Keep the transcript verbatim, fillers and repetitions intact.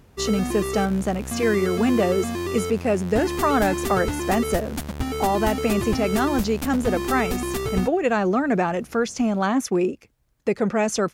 systems and exterior windows is because those products are expensive. All that fancy technology comes at a price, and boy did I learn about it firsthand last week. The compressor